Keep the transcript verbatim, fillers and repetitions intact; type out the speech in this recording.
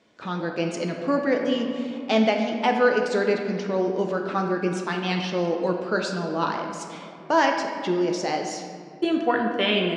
congregants inappropriately, and that he ever exerted control over congregants' financial or personal lives. But, Julia says, the important thing